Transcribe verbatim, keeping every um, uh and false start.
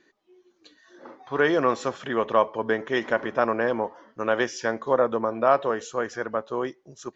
Pure io non soffrivo troppo, benché il capitano Nemo non avesse ancora domandato ai suoi serbatoi un supplì.